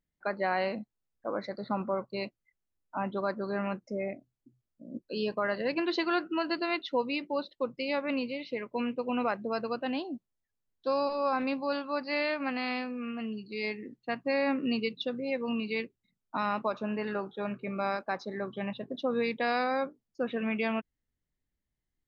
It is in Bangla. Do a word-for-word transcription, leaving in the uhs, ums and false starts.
থাকা যায়, সবার সাথে সম্পর্কে আহ, যোগাযোগের মধ্যে উম, ইয়ে করা যায়, কিন্তু সেগুলোর মধ্যে তুমি ছবি পোস্ট করতেই হবে নিজের, সেরকম তো কোনো বাধ্যবাধকতা নেই। তো আমি বলবো যে মানে উম, নিজের সাথে নিজের ছবি এবং নিজের আহ পছন্দের লোকজন কিংবা কাছের লোকজনের সাথে ছবিটা সোশ্যাল মিডিয়ার মধ্যে